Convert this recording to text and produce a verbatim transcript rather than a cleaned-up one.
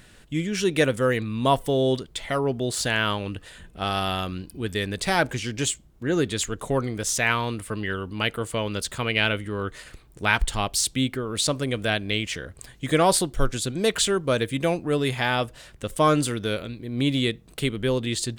you usually get a very muffled, terrible sound um, within the tab because you're just really just recording the sound from your microphone that's coming out of your laptop speaker or something of that nature. You can also purchase a mixer, but if you don't really have the funds or the immediate capabilities to